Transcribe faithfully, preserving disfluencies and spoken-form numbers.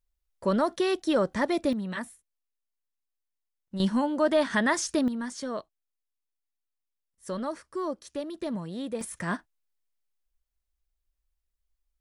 このケーキを食べてみます。日本語で話してみましょう。その服を着てみてもいいですか？